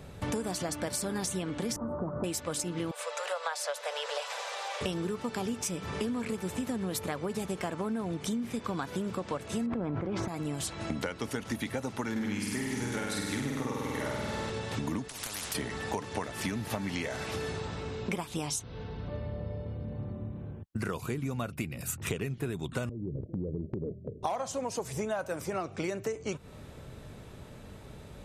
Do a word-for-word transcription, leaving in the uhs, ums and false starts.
Todas las personas y empresas que hacéis posible un futuro más sostenible. En Grupo Caliche hemos reducido nuestra huella de carbono un quince coma cinco por ciento en tres años. Dato certificado por el Ministerio de Transición Ecológica. Grupo Caliche, corporación familiar. Gracias. Rogelio Martínez, gerente de Butano y Energía del Sureste. Ahora somos oficina de atención al cliente y